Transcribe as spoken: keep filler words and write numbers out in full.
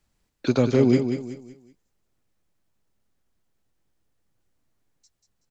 Tout à fait, oui.